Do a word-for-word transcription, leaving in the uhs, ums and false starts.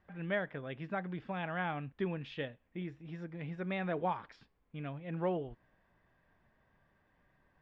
Captain America. Like, he's not gonna be flying around doing shit. He's he's a he's a man that walks, you know, and rolls.